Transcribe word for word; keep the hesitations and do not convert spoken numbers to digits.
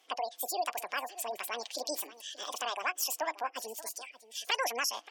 который цитирует апостол Павел в своем послании к филиппийцам. Это вторая глава, с шестого по одиннадцатый стих. Продолжим наше